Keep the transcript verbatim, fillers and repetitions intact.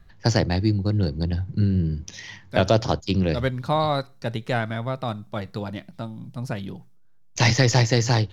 ถ้าใส่ไม้วิ่งมันก็เหนื่อยเหมือนกันนะอืมแล้วก็ถอดทิ้งเลยแต่เป็นข้อกติกาไหมว่าตอนปล่อยตัวเนี่ยต้องต้องใส่อยู่ใส่ใส่ใส่ใส่ใส่